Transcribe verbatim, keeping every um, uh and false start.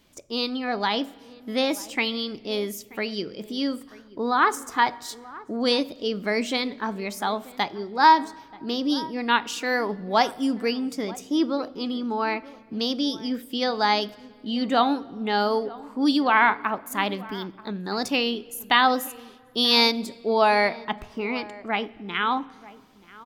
in your life, this training is for you. If you've lost touch with a version of yourself that you loved, maybe you're not sure what you bring to the table anymore, maybe you feel like you don't know who you are outside of being a military spouse and or a parent right now,